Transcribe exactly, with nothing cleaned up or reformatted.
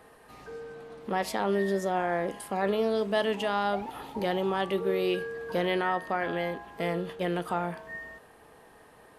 My challenges are finding a better job, getting my degree, getting an apartment, and getting a car.